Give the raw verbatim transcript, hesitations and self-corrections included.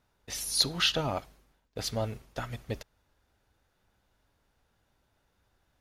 ist so stark, dass man damit mit